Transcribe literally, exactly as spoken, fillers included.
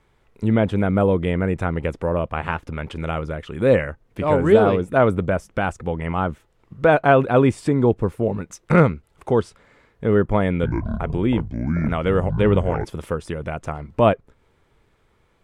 You mentioned that Melo game. Anytime it gets brought up, I have to mention that I was actually there because oh, really? that was that was the best basketball game I've be- at least single performance. Of course, we were playing the I believe no they were they were the Hornets for the first year at that time, but